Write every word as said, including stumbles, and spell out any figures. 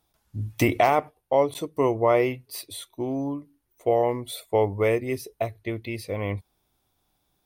The app also provides school forms for various activities and information.